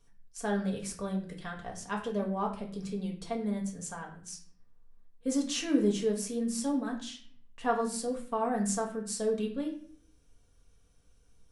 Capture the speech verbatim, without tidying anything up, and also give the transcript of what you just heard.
suddenly exclaimed the Countess, after their walk had continued ten minutes in silence. "Is it true that you have seen so much, travelled so far, and suffered so deeply?"